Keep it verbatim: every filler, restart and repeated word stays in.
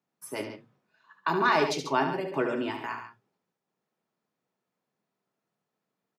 zen. Ama etxeko andre poloniarra.